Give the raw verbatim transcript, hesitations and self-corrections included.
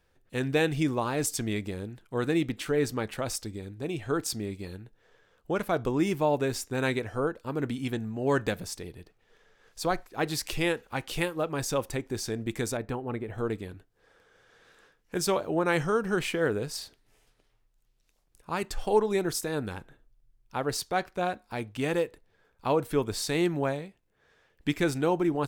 and then he lies to me again, or then he betrays my trust again, then he hurts me again. What if I believe all this, then I get hurt? I'm going to be even more devastated. So I, I just can't, I can't let myself take this in because I don't want to get hurt again. And so when I heard her share this, I totally understand that. I respect that. I get it. I would feel the same way because nobody wants